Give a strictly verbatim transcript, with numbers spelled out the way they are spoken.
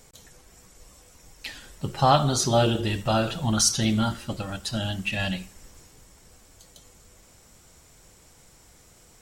The partners loaded their boat on a steamer for the return journey.